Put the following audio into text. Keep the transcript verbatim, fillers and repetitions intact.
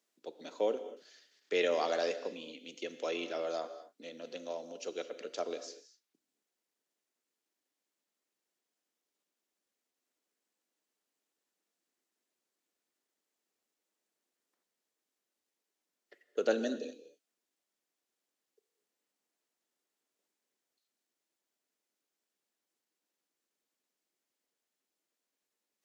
un poco mejor, pero agradezco mi, mi tiempo ahí, la verdad. Eh, no tengo mucho que reprocharles. Totalmente.